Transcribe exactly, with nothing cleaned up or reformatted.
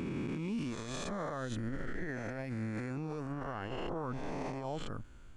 the altar.